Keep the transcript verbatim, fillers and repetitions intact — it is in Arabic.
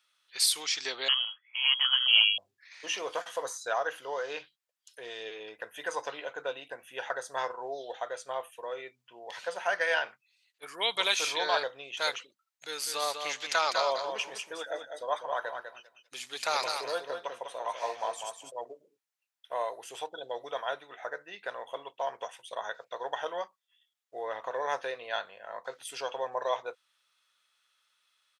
السوشي الياباني. السوشي هو تحفه، بس عارف اللي هو ايه, إيه كان في كذا طريقه كده ليه. كان في حاجه اسمها الرو وحاجه اسمها فرايد وكذا حاجه يعني. الرو بلاش الرو ما عجبنيش بالظبط، مش بتاعنا. اه الرو مش مستوي قوي بصراحه، ما عجبنيش، مش بتاعنا. الفرايد كان تحفه بصراحه، ومع الصوص موجود اه والصوصات اللي موجوده معاه دي والحاجات دي كانوا خلوا الطعم تحفه بصراحه. كانت تجربه حلوه وهكررها تاني يعني. اكلت السوشي يعتبر مره واحده.